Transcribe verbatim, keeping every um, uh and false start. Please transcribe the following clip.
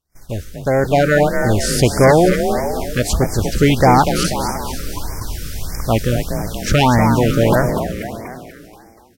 The third letter is Sego. That's with the three dots, like a triangle there.